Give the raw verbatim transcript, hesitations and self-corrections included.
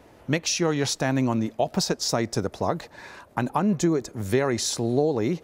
Make sure you're standing on the opposite side to the plug and undo it very slowly